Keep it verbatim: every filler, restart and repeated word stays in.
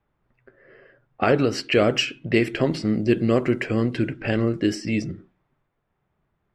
Idlers judge Dave Thompson did not return to the panel this season.